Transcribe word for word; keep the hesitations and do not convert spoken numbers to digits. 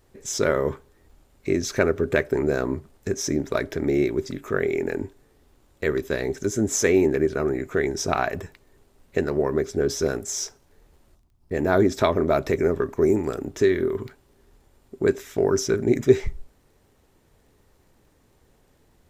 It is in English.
So he's kind of protecting them, it seems like to me, with Ukraine and everything. 'Cause it's insane that he's not on Ukraine's side in the war. It makes no sense. And now he's talking about taking over Greenland too, with force if need be.